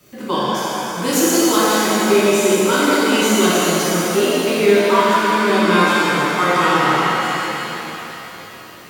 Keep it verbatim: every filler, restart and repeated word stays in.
The Boss. This is a collection of previously unreleased lessons from eight-figure entrepreneurial mastermind Arjan Bhatt.